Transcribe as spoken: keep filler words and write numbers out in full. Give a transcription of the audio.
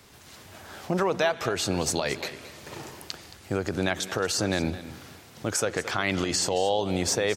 Wonder what that person was like. You look at the next person and looks like a kindly soul, and you say,